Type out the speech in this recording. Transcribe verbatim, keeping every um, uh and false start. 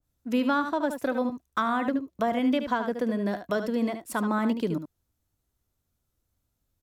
വിവാഹവസ്ത്രവും ആടും വരന്റെ ഭാഗത്തുനിന്ന് വധുവിന് സമ്മാനിക്കുന്നു.